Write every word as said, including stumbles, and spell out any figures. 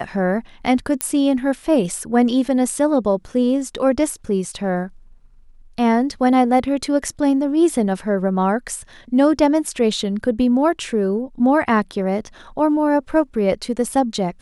at her and could see in her face when even a syllable pleased or displeased her. And when I led her to explain the reason of her remarks, no demonstration could be more true, more accurate, or more appropriate to the subject.